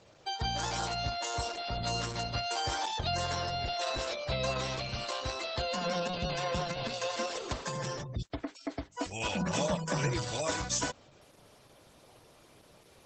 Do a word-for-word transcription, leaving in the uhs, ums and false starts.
Forró Playboys.